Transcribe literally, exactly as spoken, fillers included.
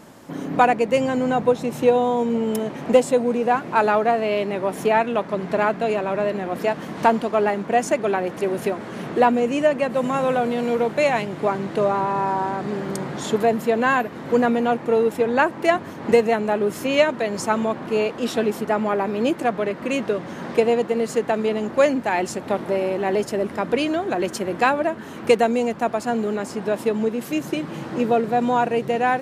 para que tengan una posición de seguridad a la hora de negociar los contratos y a la hora de negociar tanto con las empresas y con la distribución. La medida que ha tomado la Unión Europea en cuanto a subvencionar una menor producción láctea, desde Andalucía pensamos que, y solicitamos a la ministra por escrito, que debe tenerse también en cuenta el sector de la leche del caprino, la leche de cabra, que también está pasando una situación muy difícil, y volvemos a reiterar